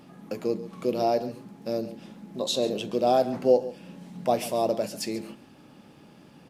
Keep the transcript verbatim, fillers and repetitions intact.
a good good hiding, and I'm not saying it was a good hiding, but by far a better team.